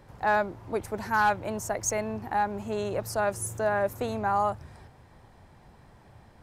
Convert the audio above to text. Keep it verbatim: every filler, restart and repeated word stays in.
um, which would have insects in. Um, he observes the female